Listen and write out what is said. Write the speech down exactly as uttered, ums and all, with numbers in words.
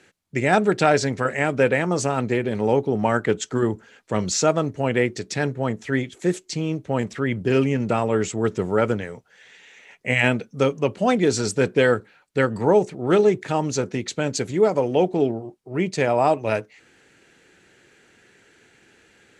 The advertising for ad that Amazon did in local markets grew from seven point eight to ten point three, fifteen point three billion dollars worth of revenue. And the, the point is, is that their, their growth really comes at the expense. If you have a local retail outlet,